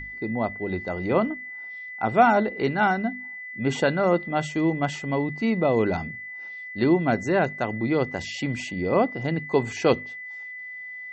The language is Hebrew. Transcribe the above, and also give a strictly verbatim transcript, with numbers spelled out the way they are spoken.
כמו הפרולטריון, אבל אינן משנות משהו משמעותי בעולם. לעומת זה, התרבויות השמשיות הן כובשות.